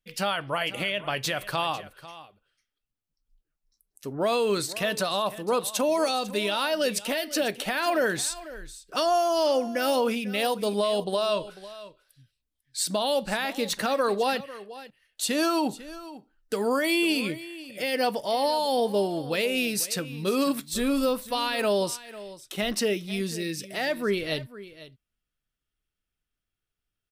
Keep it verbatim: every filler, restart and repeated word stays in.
Big Time Right Hand by Jeff Cobb. Throws Kenta off the ropes. Tour of the Islands. Kenta counters. Oh, no. He nailed the low blow. Small package cover. One, two, three. And of all the ways to move to the finals, Kenta uses every